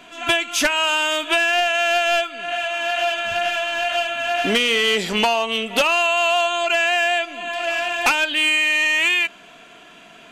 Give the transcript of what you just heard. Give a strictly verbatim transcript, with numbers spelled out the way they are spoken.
به کعبه میهمان دار